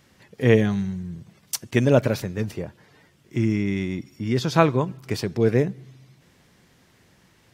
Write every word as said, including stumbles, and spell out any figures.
eh, tiende a la trascendencia. Y, y eso es algo que se puede